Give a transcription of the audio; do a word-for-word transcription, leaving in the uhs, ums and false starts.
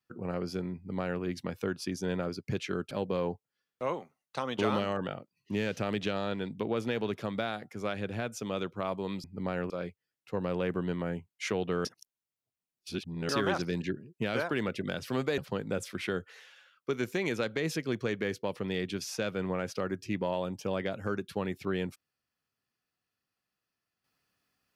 when I was in the minor leagues, my third season in, I was a pitcher to elbow. Oh, Tommy John. Blew my arm out. Yeah, Tommy John, and but wasn't able to come back because I had had some other problems. The minor leagues, I tore my labrum in my shoulder. Just a series of injuries. Yeah, I was yeah. pretty much a mess from a baseball point, that's for sure. But the thing is, I basically played baseball from the age of seven when I started T-ball until I got hurt at twenty-three and